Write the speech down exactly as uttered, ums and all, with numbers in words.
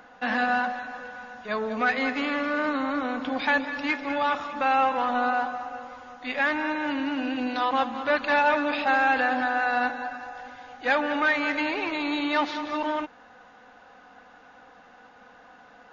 يومئذ تحدث أخبارها بأن ربك أوحى لها يومئذ يصدر